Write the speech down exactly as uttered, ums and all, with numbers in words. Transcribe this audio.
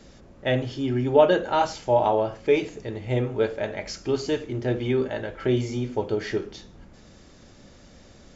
and he rewarded us for our faith in him with an exclusive interview and a crazy photo shoot.